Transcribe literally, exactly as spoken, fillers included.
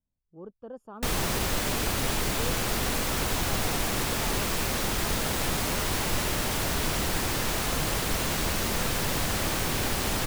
ஒருத்தர சாமி